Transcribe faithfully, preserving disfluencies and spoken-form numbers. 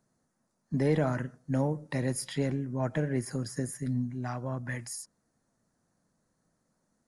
There are no terrestrial water resources in lava beds.